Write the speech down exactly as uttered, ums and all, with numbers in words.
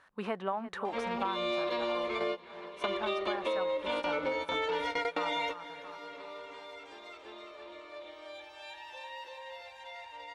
We had long talks in barns over the whole thing, sometimes by ourselves with Stone, sometimes with Father.